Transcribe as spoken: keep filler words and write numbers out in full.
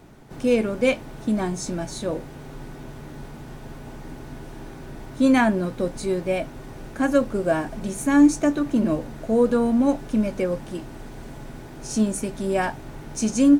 経路で避難しましょう。避難の途中で家族が離散した時の行動も決めておき、親戚や知人